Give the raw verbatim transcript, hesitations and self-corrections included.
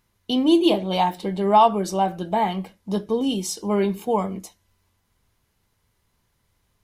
Immediately after the robbers left the bank, the police were informed.